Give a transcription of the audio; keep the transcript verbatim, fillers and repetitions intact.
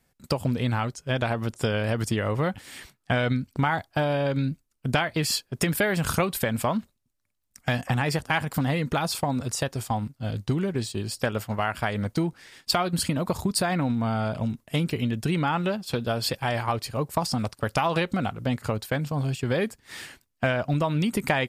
toch om de inhoud. Hè, daar hebben we het, uh, hebben we het hier over. Um, maar um, daar is Tim Ferriss een groot fan van. Uh, en hij zegt eigenlijk van, hey, in plaats van het zetten van uh, doelen, dus stellen van waar ga je naartoe, zou het misschien ook wel goed zijn om, uh, om één keer in de drie maanden, zo, daar, hij houdt zich ook vast aan dat kwartaalritme, nou daar ben ik een groot fan van, zoals je weet, uh, om dan niet te kijken